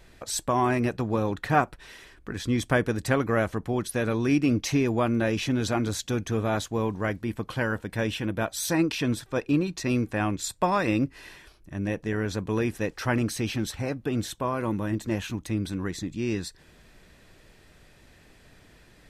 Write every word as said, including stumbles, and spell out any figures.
Spying at the World Cup. British newspaper The Telegraph reports that a leading Tier one nation is understood to have asked World Rugby for clarification about sanctions for any team found spying, and that there is a belief that training sessions have been spied on by international teams in recent years.